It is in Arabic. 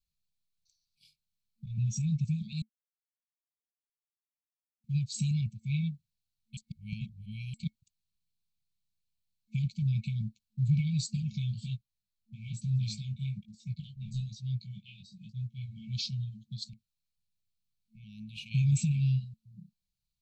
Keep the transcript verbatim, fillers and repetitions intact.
يعني مثلا انت فاهم ايه؟ انا في سنه انت فاهم؟ اكتب من كده المفروض عامل سنوركلينج فيه عايز تنزل سنوركلينج في كده بنزل سنوركلينج اه سنوركلينج معلش ما عنديش اي مثلا